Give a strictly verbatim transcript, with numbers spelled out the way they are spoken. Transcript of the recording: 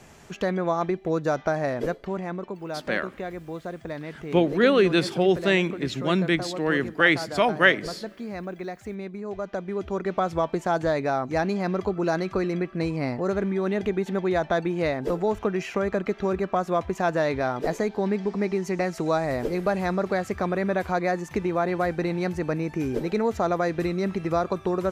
उस टाइम में वहां भी पहुंच जाता है। जब थोर हैमर को बुलाता है तो उसके आगे बहुत सारे प्लेनेट थे। But really this whole thing is one big story of grace. It's all grace. मतलब कि हैमर गैलेक्सी में भी होगा तब भी वो थोर के पास वापस आ जाएगा, यानी हैमर को बुलाने की कोई लिमिट नहीं है। और अगर म्योनियर के बीच में कोई आता भी है तो वो उसको डिस्ट्रॉय करके थोर के पास वापस आ जाएगा। ऐसा ही कॉमिक बुक में एक इंसिडेंस हुआ है। एक बार हैमर को ऐसे कमरे में रखा गया जिसकी दीवारें वाइब्रेनियम से बनी थी, लेकिन वो साला वाइब्रेनियम की दीवार को तोड़कर